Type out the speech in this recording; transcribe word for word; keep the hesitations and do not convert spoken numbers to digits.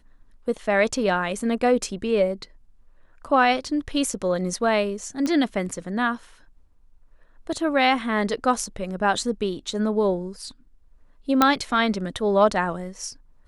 with ferrety eyes and a goatee beard, quiet and peaceable in his ways, and inoffensive enough, but a rare hand at gossiping about the beach and the walls. You might find him at all odd hours,